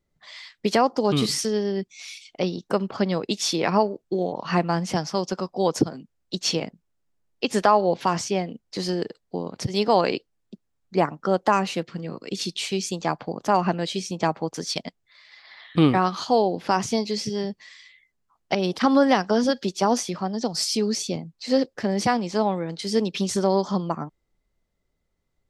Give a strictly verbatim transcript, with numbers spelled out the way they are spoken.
比较多就嗯是诶跟朋友一起，然后我还蛮享受这个过程。以前一直到我发现，就是我曾经跟我一两个大学朋友一起去新加坡，在我还没有去新加坡之前，嗯然后发现就是，诶，他们两个是比较喜欢那种休闲，就是可能像你这种人，就是你平时都很忙。